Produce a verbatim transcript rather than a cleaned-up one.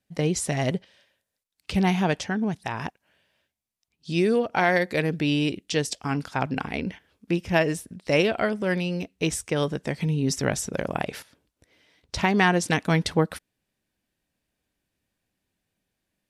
they said, can I have a turn with that? You are going to be just on cloud nine because they are learning a skill that they're going to use the rest of their life. Timeout is not going to work.